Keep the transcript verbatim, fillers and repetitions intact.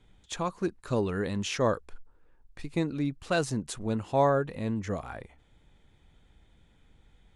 chocolate color and sharp, piquantly pleasant when hard and dry.